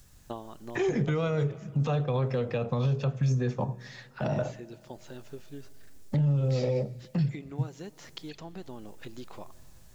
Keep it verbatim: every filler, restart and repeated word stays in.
Non, non. Ouais, ouais. D'accord, ok, ok. Attends, je vais faire plus d'efforts. Euh... Essaye de penser un peu plus. Euh... Une noisette qui est tombée dans l'eau. Elle dit quoi?